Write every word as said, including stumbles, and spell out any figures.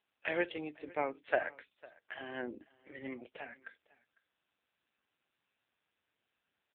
everything is about tax and minimal tax.